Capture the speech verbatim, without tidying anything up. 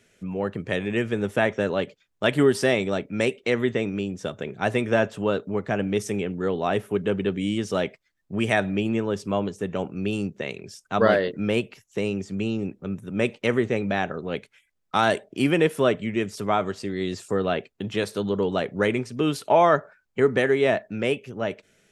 more competitive in the fact that like like you were saying, like make everything mean something. I think that's what we're kind of missing in real life with W W E is like we have meaningless moments that don't mean things. I'm right. like make things mean, make everything matter. Like I even if like you did Survivor Series for like just a little like ratings boost, or here better yet, make like